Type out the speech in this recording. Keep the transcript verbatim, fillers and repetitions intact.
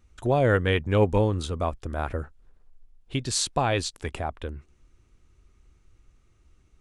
Squire made no bones about the matter. He despised the captain.